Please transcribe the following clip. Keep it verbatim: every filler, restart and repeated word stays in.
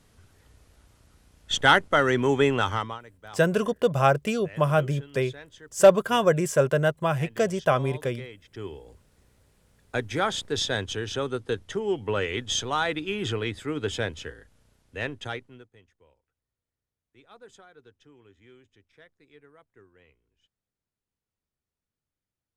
चंद्रगुप्त भारतीय उपमहादीप ते सभ खां वॾी सल्तनत मां हिक जी तामीर कई। Adjust the sensor so that the tool blades slide easily through the sensor. Then tighten the pinch bolt. The other side of the tool is used to check the interrupter rings.